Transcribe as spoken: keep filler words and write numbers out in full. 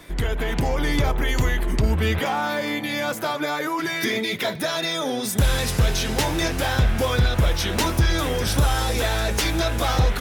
К этой боли я привык, убегай и не оставляю улик. Ты никогда не узнаешь, почему мне так больно, почему ты ушла. Я один на балконе.